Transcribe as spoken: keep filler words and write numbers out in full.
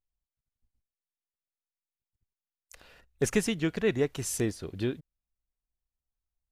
Es que sí, yo creería que es eso. Yo,